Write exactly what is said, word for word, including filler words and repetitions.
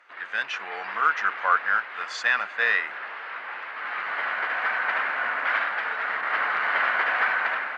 Eventual merger partner, the Santa Fe.